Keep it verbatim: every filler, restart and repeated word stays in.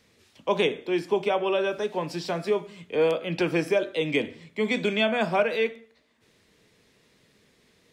Okay okay, तो इसको क्या बोला जाता है? Consistency of interfacial angle. क्योंकि दुनिया में हर एक